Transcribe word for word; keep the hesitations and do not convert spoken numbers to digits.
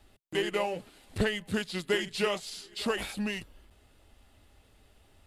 They don't paint pictures, they just trace me.